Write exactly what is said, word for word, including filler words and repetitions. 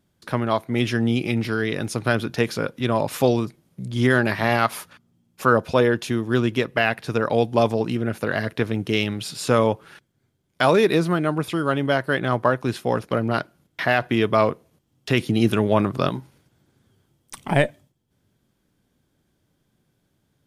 coming off major knee injury, and sometimes it takes a you know a full year and a half for a player to really get back to their old level, even if they're active in games. So Elliott is my number three running back right now. Barkley's fourth, but I'm not happy about taking either one of them. I